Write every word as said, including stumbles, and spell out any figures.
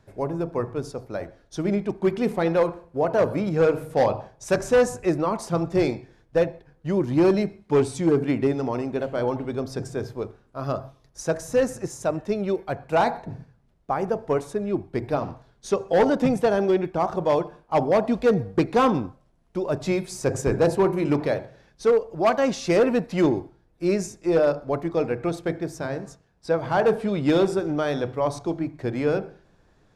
What is the purpose of life? So we need to quickly find out what are we here for. Success is not something that you really pursue every day in the morning, get up, I want to become successful. Uh-huh. Success is something you attract by the person you become. So all the things that I'm going to talk about are what you can become to achieve success. That's what we look at. So what I share with you is uh, what we call retrospective science. So I've had a few years in my laparoscopy career.